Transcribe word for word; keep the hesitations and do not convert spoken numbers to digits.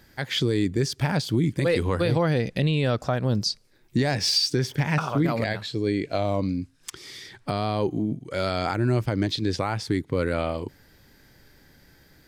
Actually, this past week, thank wait, you, Jorge. Wait, Jorge, any uh, client wins? Yes, this past oh, week, actually. Um, uh, uh, I don't know if I mentioned this last week, but uh,